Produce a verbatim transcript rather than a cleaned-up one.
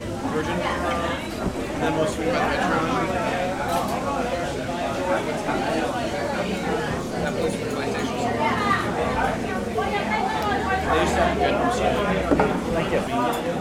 version. And then most sweet by the Metron. That place was my station. They used to have good. Thank you.